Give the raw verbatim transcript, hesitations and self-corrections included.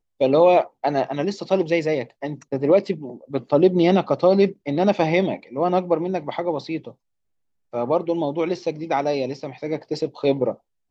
فاللي هو انا انا لسه طالب زي زيك، انت دلوقتي بتطالبني انا كطالب ان انا افهمك، اللي هو انا اكبر منك بحاجه بسيطه. فبرضه الموضوع لسه جديد عليا، لسه محتاج اكتسب خبره.